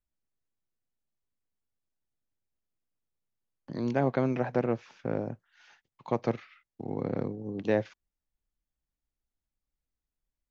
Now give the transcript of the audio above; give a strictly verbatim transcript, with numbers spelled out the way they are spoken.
لا هو كمان راح درب في في قطر و- ولعب